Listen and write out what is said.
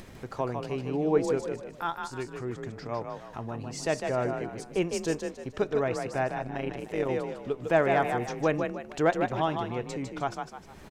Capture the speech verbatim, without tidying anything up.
for Colin Keane, who always looked in absolute cruise control, and when he said go, it was instant. He put the race to bed and made the field look very average, when directly behind him he had two class